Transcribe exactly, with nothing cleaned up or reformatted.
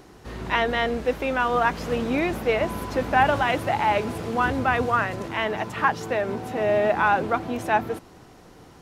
And then the female will actually use this to fertilize the eggs one by one and attach them to uh, rocky surface.